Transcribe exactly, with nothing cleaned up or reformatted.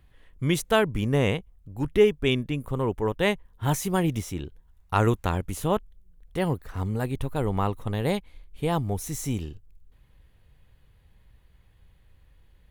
Mister বীনে গোটেই পেইণ্টিংখনৰ ওপৰতে হাঁচি মাৰি দিছিল আৰু তাৰ পিছত তেওঁৰ ঘাম লাগি থকা ৰুমালখনেৰে সেয়া মচিছিল।